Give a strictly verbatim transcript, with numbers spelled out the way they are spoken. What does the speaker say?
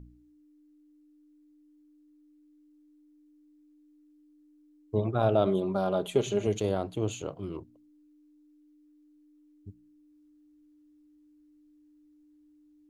明白了，明白了，确实是这样，就是嗯。